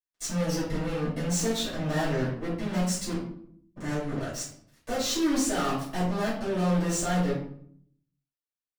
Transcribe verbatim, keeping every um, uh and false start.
Sonia's opinion in such a matter would be next to valueless. But she herself had not alone decided